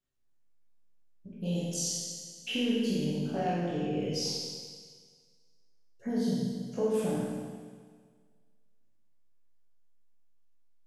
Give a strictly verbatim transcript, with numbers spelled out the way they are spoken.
Its purity and clarity is present, forefront.